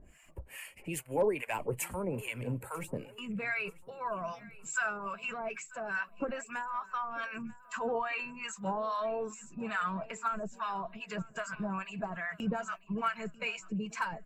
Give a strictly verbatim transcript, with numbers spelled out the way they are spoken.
He's worried about returning him in person. He's very oral, so he likes to put his mouth on toys, walls. You know, it's not his fault. He just doesn't know any better. He doesn't want his face to be touched.